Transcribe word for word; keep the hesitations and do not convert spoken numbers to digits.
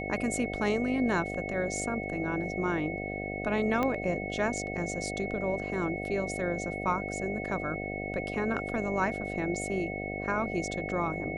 I can see plainly enough that there is something on his mind, but I know it just as a stupid old hound feels there is a fox in the cover, but cannot for the life of him see how he's to draw him.